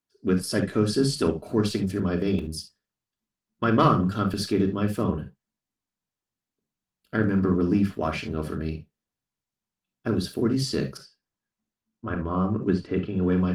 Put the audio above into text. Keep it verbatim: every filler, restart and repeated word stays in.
with psychosis still coursing through my veins. My mom confiscated my phone. I remember relief washing over me. I was forty-six. My mom was taking away my